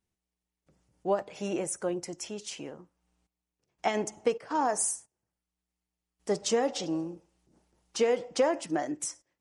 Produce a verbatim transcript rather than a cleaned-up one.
what he is going to teach you. And because the judging, ju- judgment